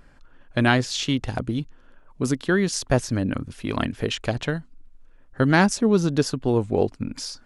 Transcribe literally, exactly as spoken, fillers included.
A nice she-tabby was a curious specimen of the feline fish catcher. Her master was a disciple of Walton's,